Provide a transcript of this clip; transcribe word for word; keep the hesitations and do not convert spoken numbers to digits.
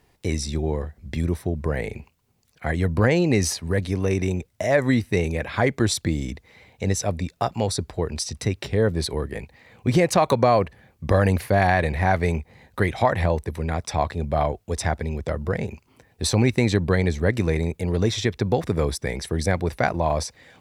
is your beautiful brain. All right, your brain is regulating everything at hyperspeed, and it's of the utmost importance to take care of this organ. We can't talk about burning fat and having great heart health if we're not talking about what's happening with our brain. There's so many things your brain is regulating in relationship to both of those things. For example, with fat loss,